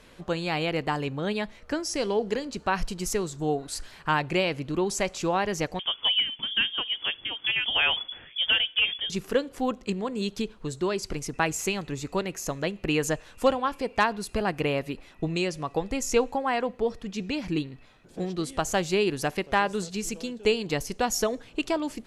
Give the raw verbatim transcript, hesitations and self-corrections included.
A companhia aérea da Alemanha cancelou grande parte de seus voos. A greve durou sete horas e a de Frankfurt e Munique, os dois principais centros de conexão da empresa, foram afetados pela greve. O mesmo aconteceu com o aeroporto de Berlim. Um dos passageiros afetados disse que entende a situação e que a Lufthansa